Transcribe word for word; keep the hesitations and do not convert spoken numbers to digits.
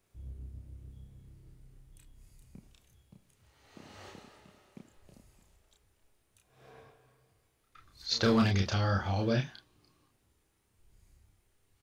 Still want a guitar hallway?